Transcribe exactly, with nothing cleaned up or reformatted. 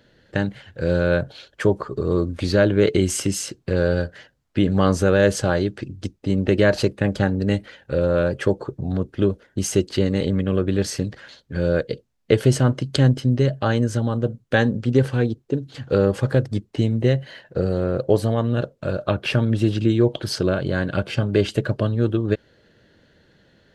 e, çok e, güzel ve eşsiz e, bir manzaraya sahip. Gittiğinde gerçekten kendini e, çok mutlu hissedeceğine emin olabilirsin. E, Efes Antik Kenti'nde aynı zamanda ben bir defa gittim. E, fakat gittiğimde e, o zamanlar e, akşam müzeciliği yoktu Sıla. Yani akşam beşte kapanıyordu